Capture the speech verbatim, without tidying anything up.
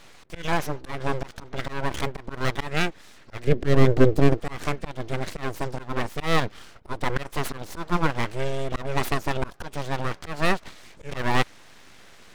Es un país donde es complicado ver gente por la calle. Aquí pueden encontrarte a gente que quiere ir a un centro comercial o te marchas al foco, porque aquí la vida se hace en los coches y en las casas, y la verdad